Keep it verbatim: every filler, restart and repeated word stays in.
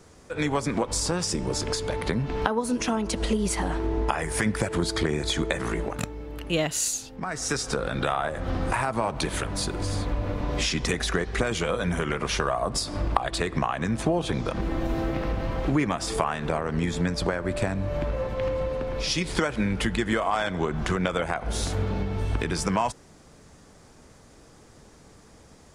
Certainly wasn't what Cersei was expecting. I wasn't trying to please her. I think that was clear to everyone. Yes. My sister and I have our differences. She takes great pleasure in her little charades. I take mine in thwarting them. We must find our amusements where we can. She threatened to give your Ironwood to another house. It is the master.